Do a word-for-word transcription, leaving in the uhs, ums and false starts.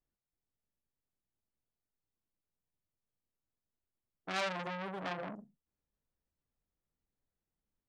ايوه، زودي لبن.